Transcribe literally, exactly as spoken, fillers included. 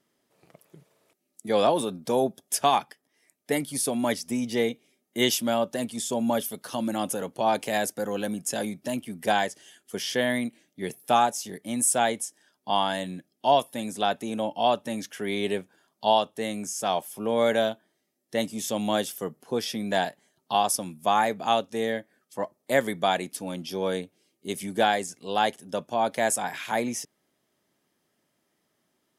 Yo, that was a dope talk. Thank you so much, D J Ishmael. Thank you so much for coming onto the podcast. Pero let me tell you, thank you guys for sharing your thoughts, your insights on all things Latino, all things creative, all things South Florida. Thank you so much for pushing that awesome vibe out there for everybody to enjoy. If you guys liked the podcast, I highly